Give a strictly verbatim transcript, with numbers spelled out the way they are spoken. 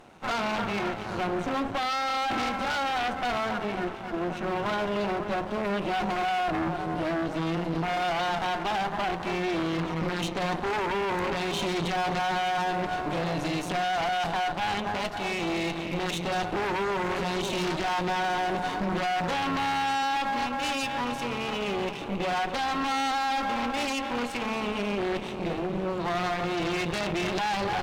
शम्सु पारी जास्तानी कुशवाल कतु जहान जंजिल्ला बापकी मुश्तपूर शिजान गजी साहबान पकी मुश्तपूर शिजान ब्यादमा दिनी कुशी ब्यादमा दिनी कुशी गंवारी दबिलाल